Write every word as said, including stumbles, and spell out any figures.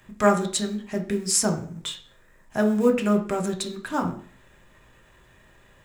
Brotherton had been summoned, and would Lord Brotherton come?